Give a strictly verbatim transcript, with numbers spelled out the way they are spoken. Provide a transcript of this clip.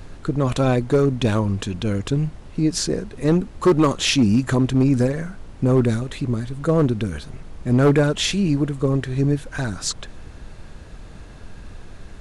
Could not I go down to Durton, he had said, and could not she come to me there? No doubt he might have gone to Durton, and no doubt she would have gone to him if asked.